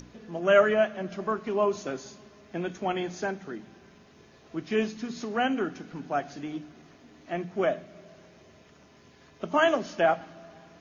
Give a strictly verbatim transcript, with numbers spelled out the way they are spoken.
malaria, and tuberculosis in the twentieth century, which is to surrender to complexity and quit. The final step